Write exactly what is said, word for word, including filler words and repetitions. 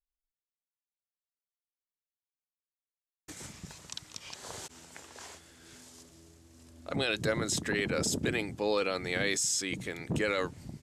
I'm going to demonstrate a spinning bullet on the ice so you can get a